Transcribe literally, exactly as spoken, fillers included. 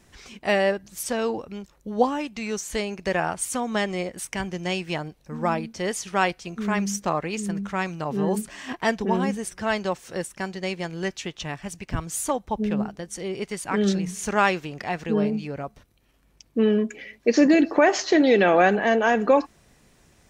Uh, so um, why do you think there are so many Scandinavian writers writing crime stories and crime novels, and why this kind of uh, Scandinavian literature has become so popular that it is actually thriving everywhere in Europe? Mm. It's a good question, you know, and, and I've got